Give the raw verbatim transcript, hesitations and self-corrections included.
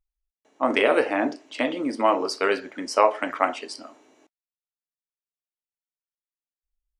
On the other hand, changing is modulus varies between sulfur and crunches now.